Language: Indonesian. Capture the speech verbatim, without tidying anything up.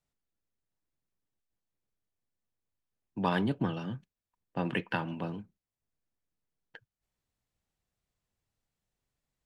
Banyak malah, pabrik tambang.